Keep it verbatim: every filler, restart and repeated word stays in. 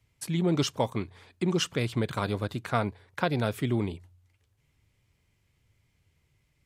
Muslimen gesprochen, im Gespräch mit Radio Vatikan, Kardinal Filoni.